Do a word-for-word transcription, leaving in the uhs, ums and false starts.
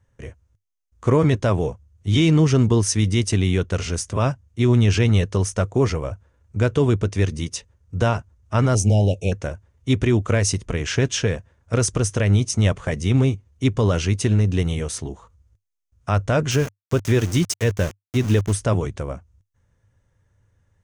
Кроме того, ей нужен был свидетель ее торжества и унижения толстокожего, готовый подтвердить: да, она знала это, и приукрасить происшедшее, распространить необходимый и положительный для нее слух. А также подтвердить это и для Пустовойтова.